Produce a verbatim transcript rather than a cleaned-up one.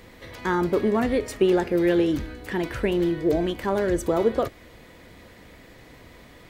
Um, but we wanted it to be like a really kind of creamy, warmy colour as well. We've got